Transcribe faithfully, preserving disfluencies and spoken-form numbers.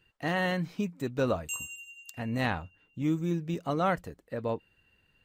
and hit the bell icon. And now you will be alerted about